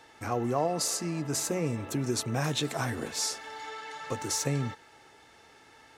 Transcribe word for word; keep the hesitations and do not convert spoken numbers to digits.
how we all see the same through this magic iris, but the same